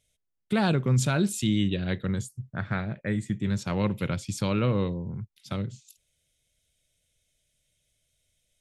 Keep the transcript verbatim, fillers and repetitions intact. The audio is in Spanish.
Claro, con sal sí, ya con esto. Ajá, ahí sí tiene sabor, pero así solo, ¿sabes?